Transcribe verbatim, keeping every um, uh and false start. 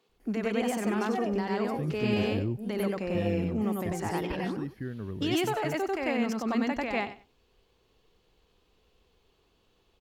debería ser más rutinario que de lo que uno pensaría, ¿no? Y esto, esto que nos comenta que